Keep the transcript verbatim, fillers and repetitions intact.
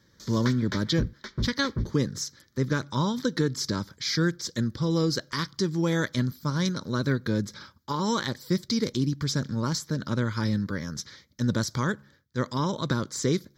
Blowing your budget? Check out Quince. They've got all the good stuff, shirts and polos, activewear, and fine leather goods, all at fifty to eighty percent less than other high-end brands. And the best part? They're all about safe,